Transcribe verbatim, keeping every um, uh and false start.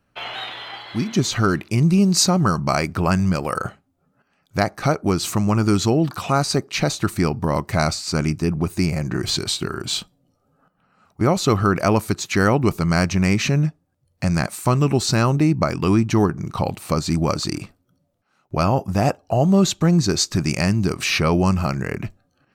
We just heard Indian Summer by Glenn Miller. That cut was from one of those old classic Chesterfield broadcasts that he did with the Andrews Sisters. We also heard Ella Fitzgerald with Imagination, and that fun little soundie by Louis Jordan called Fuzzy Wuzzy. Well, that almost brings us to the end of Show one hundred.